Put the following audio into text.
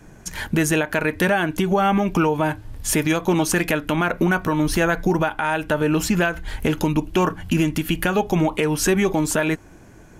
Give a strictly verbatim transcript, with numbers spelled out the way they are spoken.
Desde la carretera antigua a Monclova, se dio a conocer que al tomar una pronunciada curva a alta velocidad, el conductor, identificado como Eusebio González,